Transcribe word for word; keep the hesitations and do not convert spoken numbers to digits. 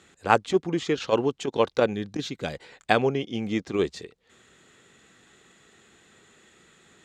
রাজ্য পুলিশের সর্বোচ্চ কর্তার নির্দেশিকায় এমনই ইঙ্গিত রয়েছে।